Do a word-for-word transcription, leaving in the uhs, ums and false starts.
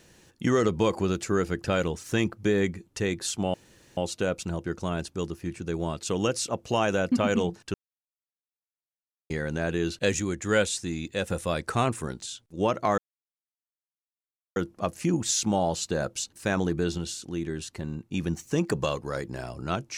You wrote a book with a terrific title, Think Big, Take Small Steps, and Help Your Clients Build the Future They Want. So let's apply that title to here, and that is, as you address the F F I conference, what are a few small steps family business leaders can even think about right now, not